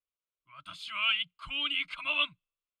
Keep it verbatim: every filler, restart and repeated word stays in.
私は一向に構わん。